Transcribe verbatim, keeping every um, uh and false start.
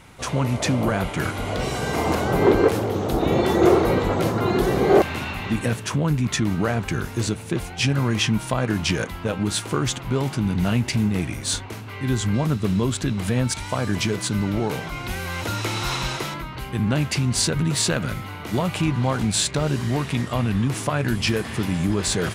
twenty-two Raptor. The F twenty-two Raptor is a fifth-generation fighter jet that was first built in the nineteen eighties. It is one of the most advanced fighter jets in the world. In nineteen seventy-seven, Lockheed Martin started working on a new fighter jet for the U S Air